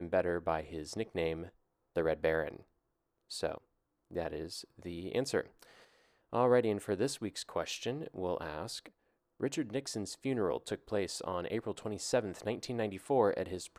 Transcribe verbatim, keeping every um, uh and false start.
and better by his nickname, the Red Baron. So that is the answer. Alrighty, and for this week's question, we'll ask, Richard Nixon's funeral took place on April twenty-seventh, nineteen ninety-four at his